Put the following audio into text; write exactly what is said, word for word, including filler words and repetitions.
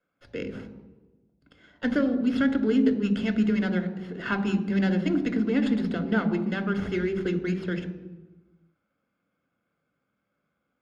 space. And so we start to believe that we can't be doing other happy doing other things because we actually just don't know. We've never seriously researched